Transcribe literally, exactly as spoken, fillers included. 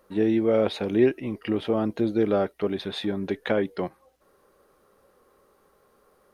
Ella iba a salir incluso antes de la actualización de Kaito.